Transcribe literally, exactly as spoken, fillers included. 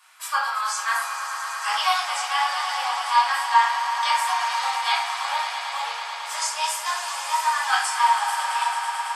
スコと申します。限られた時間の中ではございますが、お客様にとって心にぴったり、そしてスタッフの皆様と力を合わせて